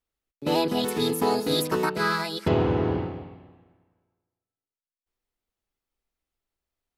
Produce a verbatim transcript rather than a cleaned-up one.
Neem heet vriend vol is kapapij.